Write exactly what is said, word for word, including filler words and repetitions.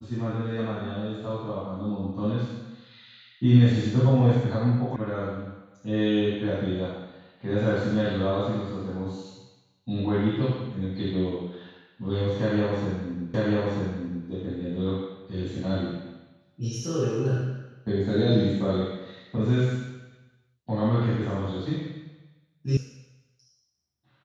Sí, más de media mañana y he estado trabajando montones y necesito como despejarme un poco, generar eh, creatividad. Quería saber si me ayudabas y nos hacemos un jueguito en el que yo vemos qué haríamos en, qué haríamos en, dependiendo el escenario. Listo, de una. ¿Te gustaría? Listo, dale. Entonces, pongámosle que empezamos yo, ¿sí? Listo.